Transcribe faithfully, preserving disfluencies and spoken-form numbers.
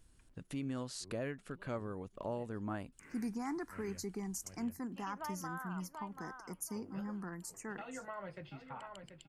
The females scattered for cover with all their might. He began to preach against infant baptism from his pulpit at Saint Lambert's Church. Tell your mom I said she's hot.